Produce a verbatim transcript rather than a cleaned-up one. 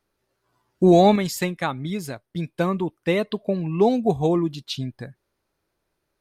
O homem sem camisa pintando o teto com um longo rolo de tinta.